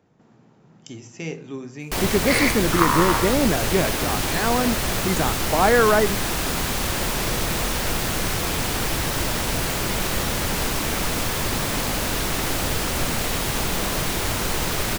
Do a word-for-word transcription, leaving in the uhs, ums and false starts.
He said losing. Because this is going to be a great game now. You have Josh Allen. He's on fire right now.